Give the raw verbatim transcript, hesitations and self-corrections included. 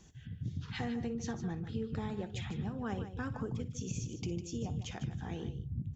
香檳室文票價入場優惠包括一至時段之入場費